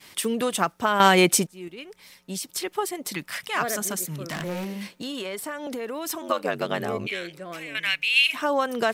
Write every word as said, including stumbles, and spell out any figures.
중도 좌파의 지지율은 이십칠 퍼센트를 크게 앞섰었습니다. 이 예상대로 선거 결과가 나오면 통합연합이 하원과